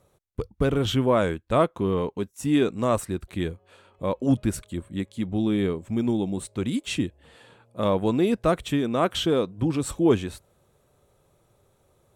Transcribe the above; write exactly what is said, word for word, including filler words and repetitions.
переживають, так, оці наслідки утисків, які були в минулому сторіччі, вони так чи інакше дуже схожі.